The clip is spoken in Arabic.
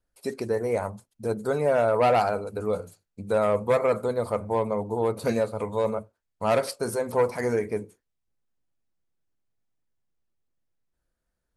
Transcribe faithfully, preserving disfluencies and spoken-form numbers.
كتير كده ليه يا عم؟ ده الدنيا ولعة دلوقتي، ده بره الدنيا خربانة وجوه الدنيا خربانة. معرفش انت ازاي مفوت حاجة زي كده.